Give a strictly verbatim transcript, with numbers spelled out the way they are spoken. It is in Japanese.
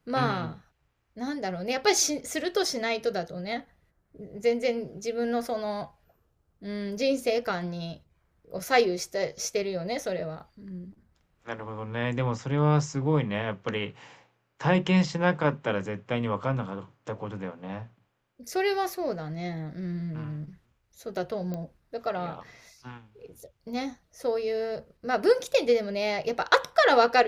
うん。まあ、なんだろうね。やっぱりし、するとしないとだとね、全然自分のその、うん、人生観に、を左右した、してるよね、それは。うん。なるほどね。でもそれはすごいね。やっぱり体験しなかったら絶対に分かんなかったことだよね。それはそうだね。ううん。ん。そうだと思う。だから、いや、うん。ね、そういう、まあ分岐点ってでもね、やっぱ後から分か